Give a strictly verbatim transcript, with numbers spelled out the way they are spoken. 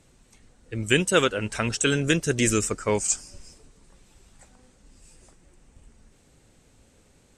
Im Winter wird an Tankstellen Winterdiesel verkauft.